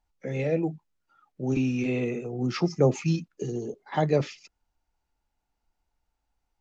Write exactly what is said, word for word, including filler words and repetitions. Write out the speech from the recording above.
عياله ويشوف لو في حاجه في